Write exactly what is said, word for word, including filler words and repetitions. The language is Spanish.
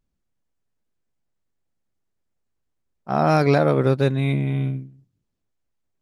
Ah, claro, pero tení...